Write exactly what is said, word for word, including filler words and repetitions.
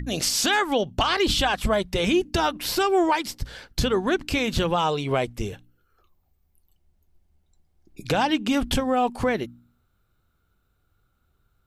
Several body shots right there. He dug several rights to the ribcage of Ali right there. Got to give Terrell credit.